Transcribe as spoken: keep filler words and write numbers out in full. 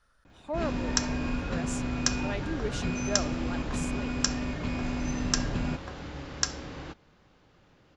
horrible, Chris, but I do wish you'd go and let me sleep.